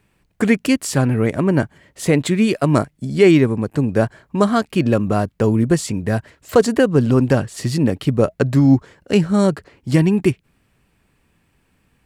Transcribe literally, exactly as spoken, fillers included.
Cricket ꯁꯥꯟꯅꯔꯣꯏ ꯑꯃꯅ century ꯑꯃ ꯌꯩꯔꯕ ꯃꯇꯨꯡꯗ ꯃꯍꯥꯛꯀꯤ ꯂꯝꯕꯥ ꯇꯧꯔꯤꯕꯁꯤꯡꯗ ꯐꯖꯗꯕ ꯂꯣꯟꯗꯥ ꯁꯤꯖꯤꯟꯅꯈꯤꯕ ꯑꯗꯨ ꯑꯩꯍꯥꯛ ꯌꯥꯅꯤꯡꯗꯦ ꯫